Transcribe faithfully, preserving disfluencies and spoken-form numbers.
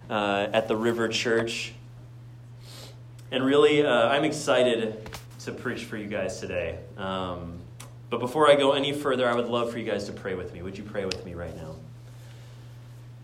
uh, at the River Church. And really, uh, I'm excited to preach for you guys today. Um, but before I go any further, I would love for you guys to pray with me. Would you pray with me right now?